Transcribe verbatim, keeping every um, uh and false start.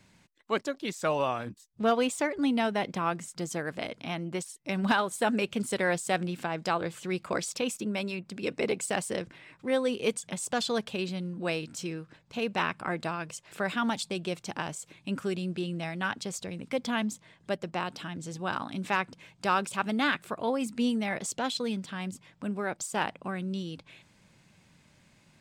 What took you so long? Well, we certainly know that dogs deserve it. And this, and while some may consider a seventy-five dollars three-course tasting menu to be a bit excessive, really it's a special occasion way to pay back our dogs for how much they give to us, including being there not just during the good times, but the bad times as well. In fact, dogs have a knack for always being there, especially in times when we're upset or in need.